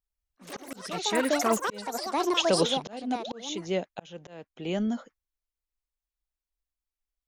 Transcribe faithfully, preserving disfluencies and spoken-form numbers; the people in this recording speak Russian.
Кричали в толпе, что государь на площади ожидает пленных